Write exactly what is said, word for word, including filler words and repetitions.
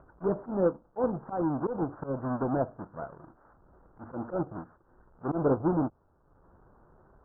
We have seen a horrifying global surge in domestic violence. In some countries, the number of women